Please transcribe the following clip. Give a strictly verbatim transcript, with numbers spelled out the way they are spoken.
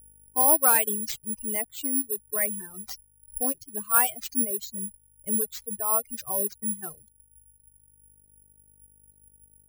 All writings in connection with greyhounds point to the high estimation in which the dog has always been held.